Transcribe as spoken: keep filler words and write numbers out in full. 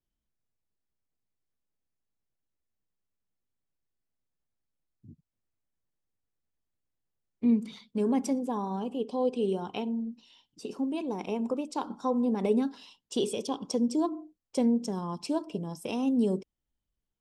Ừ, nếu mà chân giò ấy thì thôi thì ờ, em chị không biết là em có biết chọn không, nhưng mà đây nhá, chị sẽ chọn chân trước. Chân giò trước thì nó sẽ nhiều